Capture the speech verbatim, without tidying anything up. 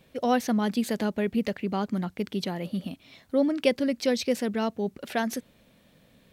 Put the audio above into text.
और सामाजिक सतह पर भी तकरीबात मुनक्किद की जा रही हैं। रोमन कैथोलिक चर्च के सरबराह पोप फ्रांसिस